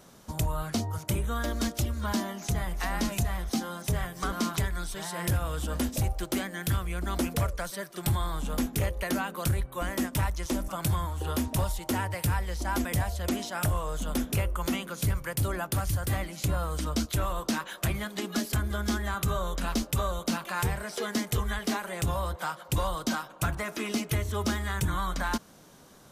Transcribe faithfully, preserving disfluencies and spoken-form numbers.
Contigo es más chimba el sexo, Ay. sexo, sexo. Mami, ya no soy celoso. Si tú tienes novio, no me importa ser tu mozo. Que te lo hago rico en la calle, soy famoso. Cosita, dejarle saber a ese visajoso que conmigo siempre tú la pasas delicioso. Choca, bailando y besándonos la boca, boca. K R suena y tu nalga rebota, bota. Par de filis te suben la nota.